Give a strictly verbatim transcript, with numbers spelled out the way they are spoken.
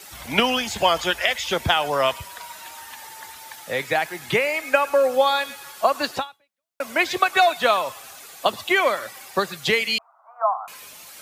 Newly sponsored Extra Power Up. Exactly. Game number one of this topic. Mishima Dojo. Obscure versus J D.